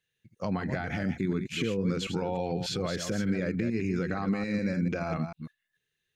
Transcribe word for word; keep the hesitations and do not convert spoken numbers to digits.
oh my God, Hemke would kill in this role. So I sent him the idea. He's like, I'm in. And um,